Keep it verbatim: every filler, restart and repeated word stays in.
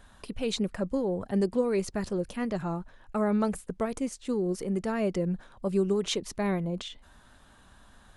The occupation of Kabul and the glorious Battle of Kandahar are amongst the brightest jewels in the diadem of your lordship's baronage.